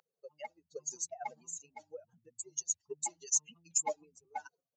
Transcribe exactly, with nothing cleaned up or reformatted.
But every place is having you seen well. The digits, the digits, each one means a lot.